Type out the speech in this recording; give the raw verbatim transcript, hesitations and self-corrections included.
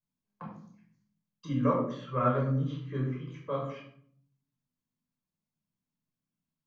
Die Loks waren nicht für Vielfach